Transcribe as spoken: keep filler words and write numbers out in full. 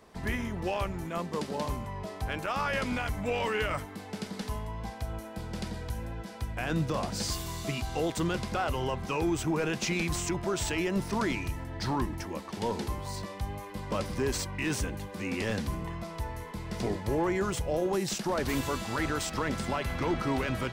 B one number one, and I am that warrior! And thus, the ultimate battle of those who had achieved Super Saiyan three drew to a close. But this isn't the end. For warriors always striving for greater strength like Goku and Vegeta,